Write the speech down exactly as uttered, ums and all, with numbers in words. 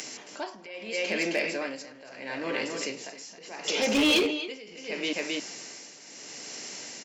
Cause Daddy's Kevin bag is the one in the center, and I know that it's the same size. Kevin? This is Kevin. Kevin.